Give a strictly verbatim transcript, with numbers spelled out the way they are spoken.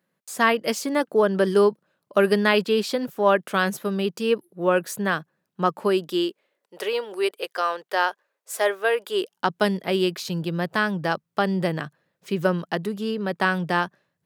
side ꯑꯁꯤꯅ ꯀꯣꯟꯕ ꯂꯨꯞ, ꯑꯣꯔꯒꯅꯥꯏꯖꯦꯁꯟ ꯐꯣꯔ ꯇ꯭ꯔꯥꯟꯁꯐꯣꯔꯃꯦꯇꯤꯚ ꯋꯥꯔꯛꯁꯅ ꯃꯈꯣꯏꯒꯤ ꯗ꯭ꯔꯤꯝꯋꯤꯊ ꯑꯦꯀꯥꯎꯟꯠꯇ ꯁꯔꯚꯔꯒꯤ ꯑꯄꯟ ꯑꯌꯦꯛꯁꯤꯡꯒꯤ ꯃꯇꯥꯡꯗ ꯄꯟꯗꯅ ꯐꯤꯚꯝ ꯑꯗꯨꯒꯤ ꯃꯇꯥꯡꯗ